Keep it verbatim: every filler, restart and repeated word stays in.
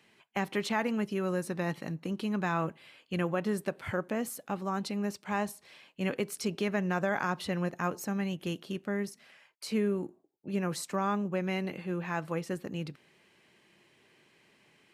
After chatting with you, Elizabeth, and thinking about, you know, what is the purpose of launching this press? You know, it's to give another option without so many gatekeepers to, you know, strong women who have voices that need to be